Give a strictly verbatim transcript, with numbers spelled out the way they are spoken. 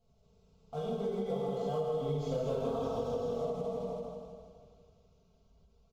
Are you thinking of yourself being such a